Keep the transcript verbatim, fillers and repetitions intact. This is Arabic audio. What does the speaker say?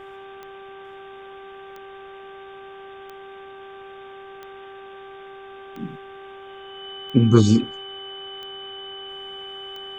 بز...